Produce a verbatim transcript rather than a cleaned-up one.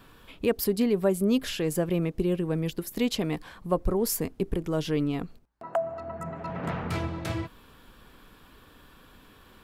и обсудили возникшие за время перерыва между встречами вопросы и предложения.